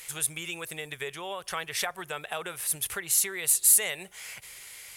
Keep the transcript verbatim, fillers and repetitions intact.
was meeting with an individual, trying to shepherd them out of some pretty serious sin.